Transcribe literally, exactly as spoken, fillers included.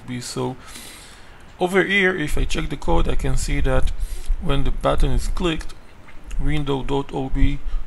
be. So over here, if I check the code, I can see that when the button is clicked, window.ob